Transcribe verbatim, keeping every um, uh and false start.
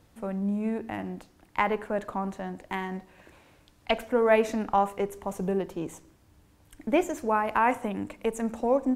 for new and adequate content and exploration of its possibilities. This is why I think it's important